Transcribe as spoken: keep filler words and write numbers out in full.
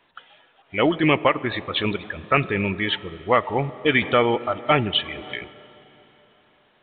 La última participación del cantante en un disco de Guaco, editado al año siguiente.